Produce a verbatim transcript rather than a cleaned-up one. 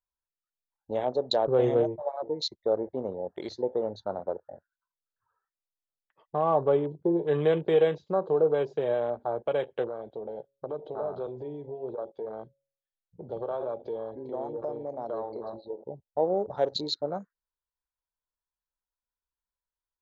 यहाँ जब जाते वही हैं ना वही। तो वहाँ पे सिक्योरिटी नहीं होती, इसलिए पेरेंट्स मना करते हैं। हाँ भाई, क्योंकि इंडियन पेरेंट्स ना थोड़े वैसे हैं, हाइपर एक्टिव हैं थोड़े, मतलब थोड़ा हाँ, जल्दी वो हो जाते हैं, घबरा जाते हैं कि लॉन्ग टर्म अरे में ना क्या देख के होगा। चीज़ों को, और वो हर चीज़ को ना